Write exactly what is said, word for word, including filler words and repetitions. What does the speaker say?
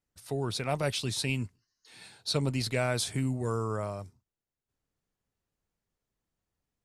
force. And I've actually seen some of these guys who were, uh,